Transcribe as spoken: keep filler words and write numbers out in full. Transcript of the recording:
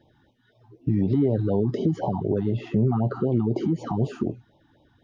羽裂楼梯草为荨麻科楼梯草属